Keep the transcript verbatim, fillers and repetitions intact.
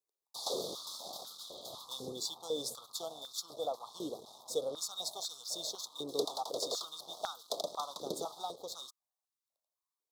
en el municipio de Distracción, en el sur de La Guajira. Se realizan estos ejercicios en donde la precisión es vital para alcanzar blancos a